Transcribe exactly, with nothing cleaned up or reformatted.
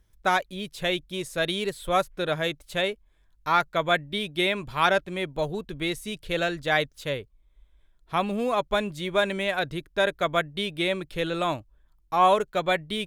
विशेषता ई छै कि शरीर स्वस्थ रहैत छै आ कबड्डी गेम भारतमे बहुत बेसी खेलल जाइत छै। हमहुँ अपन जीवनमे अधिकतर कबड्डी गेम खेललहुँ आओर कबड्डी